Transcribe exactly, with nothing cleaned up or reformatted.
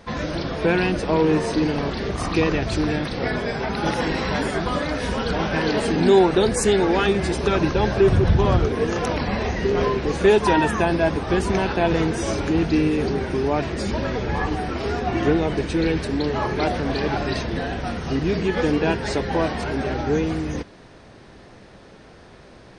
Parents always, you know, scare their children from sometimes they say, no, don't sing, we want you to study, don't play football. They fail to understand that the personal talents maybe will be what bring up the children tomorrow, apart from the education. Will you give them that support in their growing?